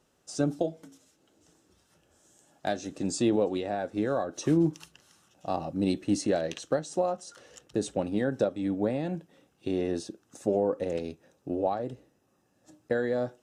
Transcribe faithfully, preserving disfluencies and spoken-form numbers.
simple. As you can see, what we have here are two uh, mini P C I Express slots. This one here, W WAN, is for a wide area